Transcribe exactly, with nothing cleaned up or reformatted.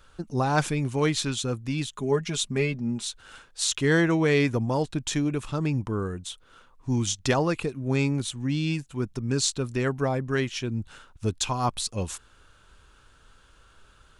laughing voices of these gorgeous maidens scared away the multitude of hummingbirds, whose delicate wings wreathed with the mist of their vibration the tops of